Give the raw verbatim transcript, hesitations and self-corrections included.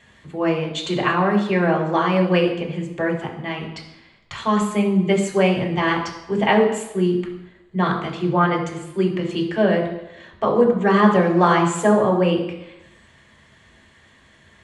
voyage did our hero lie awake in his berth at night, tossing this way and that without sleep, not that he wanted to sleep if he could, but would rather lie so awake